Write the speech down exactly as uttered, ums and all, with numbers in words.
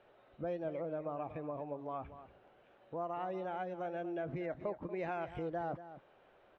بين العلماء رحمهم الله. ورأينا أيضا أن في حكمها خلاف،